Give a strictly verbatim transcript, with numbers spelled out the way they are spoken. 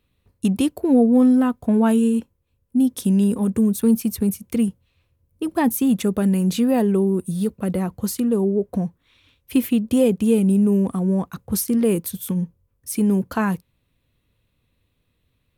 Ìdínkù owó ńlá kan wáyé ní kínní ọdún twenty twenty-three nígbà tí ìjọba Nàìjíríà lo ìyípadà àkọsílẹ̀ owó kan fífi díẹ̀díẹ̀ nínú àwọn àkọsílẹ̀ tuntun sínú C A C.